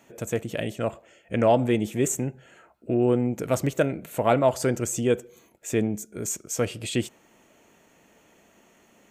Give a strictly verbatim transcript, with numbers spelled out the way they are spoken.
tatsächlich eigentlich noch enorm wenig wissen. Und was mich dann vor allem auch so interessiert, sind solche Geschichten.